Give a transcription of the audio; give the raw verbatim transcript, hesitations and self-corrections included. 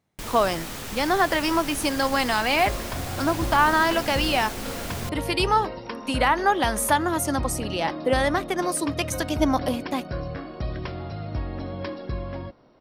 Joven, ya nos atrevimos diciendo, bueno, a ver, no nos gustaba nada de lo que había. Preferimos tirarnos, lanzarnos hacia una posibilidad. Pero además tenemos un texto que es de... Está